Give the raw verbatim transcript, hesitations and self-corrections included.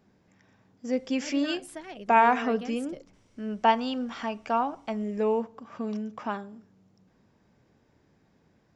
How do you not Zulkifli say that you are against Baharudin, it? Bani Haikal, and Loh Hoong Kwan.